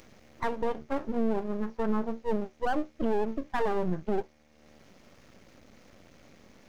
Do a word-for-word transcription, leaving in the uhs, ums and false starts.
Alberto vivía en una zona residencial y es escalado en los días.